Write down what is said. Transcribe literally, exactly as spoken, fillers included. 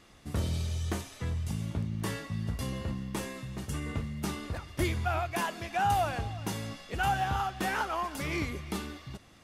People got me going, you know they're all down on me.